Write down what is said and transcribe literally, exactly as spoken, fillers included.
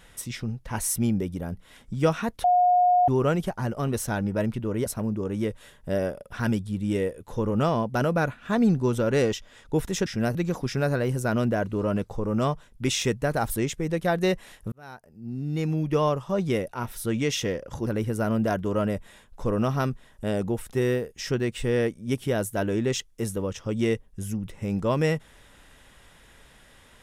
سیشون تصمیم بگیرن، یا حتی دورانی که الان به سر میبریم که دوره از همون دوره همهگیری کرونا، بنابر همین گزارش گفته شد خشونت که خشونت علیه زنان در دوران کرونا به شدت افزایش پیدا کرده و نمودارهای افزایش خشونت علیه زنان در دوران کرونا هم گفته شده که یکی از دلایلش ازدواج‌های زود هنگامه.